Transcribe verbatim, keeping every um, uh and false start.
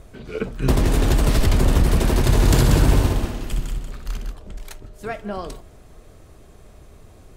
Threat null.